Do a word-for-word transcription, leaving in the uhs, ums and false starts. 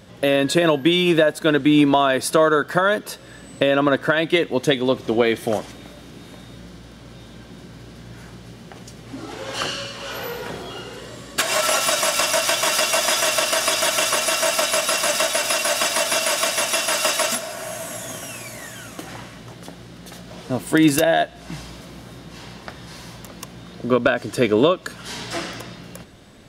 And channel B, that's going to be my starter current, and I'm going to crank it. We'll take a look at the waveform. I'll freeze that. We'll go back and take a look.